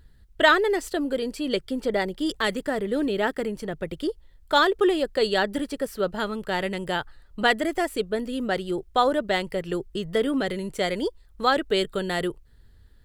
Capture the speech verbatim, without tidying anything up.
ప్రాణనష్టం గురించి లెక్కించడానికి అధికారులు నిరాకరించినప్పటికీ, కాల్పుల యొక్క యాదృచ్ఛిక స్వభావం కారణంగా భద్రతా సిబ్బంది మరియు పౌర బ్యాంకర్లు ఇద్దరూ మరణించారని వారు పేర్కొన్నారు.